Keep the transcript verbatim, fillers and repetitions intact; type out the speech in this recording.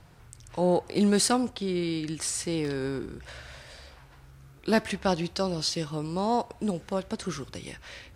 Oh, il me semble qu'il s'est, euh, la plupart du temps dans ses romans, non pas, pas toujours d'ailleurs,